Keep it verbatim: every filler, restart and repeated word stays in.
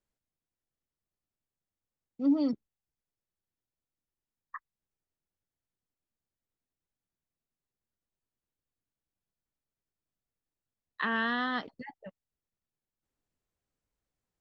Ừm. À,